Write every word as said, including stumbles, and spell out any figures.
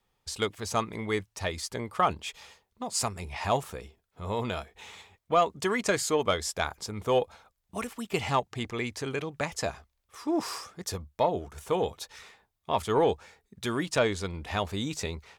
Let's look for something with taste and crunch, not something healthy. Oh no. Well, Doritos saw those stats and thought, what if we could help people eat a little better? Whew, it's a bold thought. After all, Doritos and healthy eating